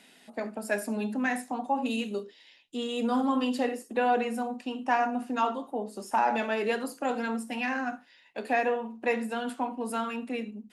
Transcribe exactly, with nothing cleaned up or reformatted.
que é um processo muito mais concorrido, e normalmente eles priorizam quem está no final do curso, sabe? A maioria dos programas tem a, eu quero previsão de conclusão entre